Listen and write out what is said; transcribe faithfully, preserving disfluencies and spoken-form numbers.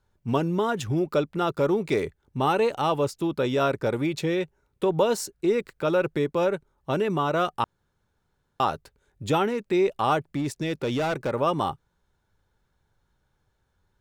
મનમાં જ હું કલ્પના કરું કે, મારે આ વસ્તુ તૈયાર કરવી છે, તો બસ એક કલર પેપર, અને મારા હાથ, જાણે તે આર્ટ પીસને તૈયાર કરવામાં